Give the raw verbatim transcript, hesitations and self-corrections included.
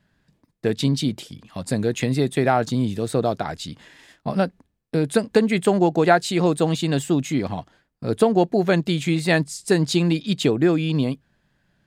的经济体，整个全世界最大的经济体都受到打击。那呃，根据中国国家气候中心的数据，呃，中国部分地区现在正经历一九六一年